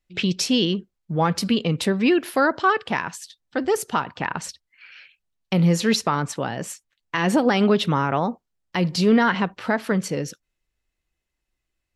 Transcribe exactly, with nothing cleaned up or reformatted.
P T want to be interviewed for a podcast, for this podcast? And his response was, as a language model, I do not have preferences